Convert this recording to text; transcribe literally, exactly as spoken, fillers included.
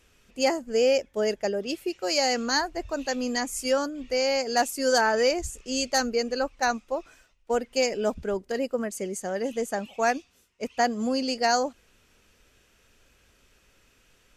de poder calorífico y además descontaminación de las ciudades y también de los campos, porque los productores y comercializadores de San Juan están muy ligados